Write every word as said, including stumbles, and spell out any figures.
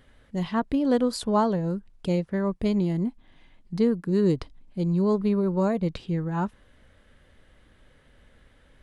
The happy little swallow gave her opinion. "Do good, and you will be rewarded hereafter."